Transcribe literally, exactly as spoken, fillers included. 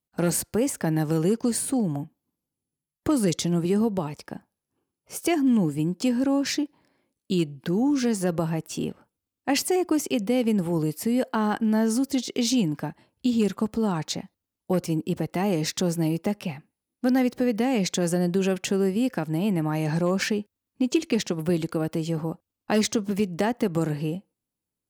розписка на велику суму, позичену в його батька. Стягнув він ті гроші і дуже забагатів. Аж це якось іде він вулицею, а назустріч жінка і гірко плаче. От він і питає, що з нею таке. Вона відповідає, що занедужав чоловіка, в неї немає грошей, не тільки щоб вилікувати його, а й щоб віддати борги.